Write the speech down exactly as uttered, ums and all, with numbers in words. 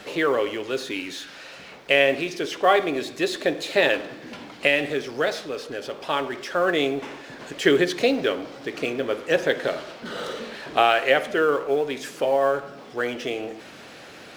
hero, Ulysses, and he's describing his discontent and his restlessness upon returning to his kingdom, the kingdom of Ithaca. Uh, after all these far-ranging